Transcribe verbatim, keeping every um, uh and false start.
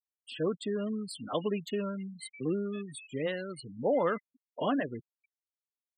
show tunes, novelty tunes, blues, jazz, and more on everything.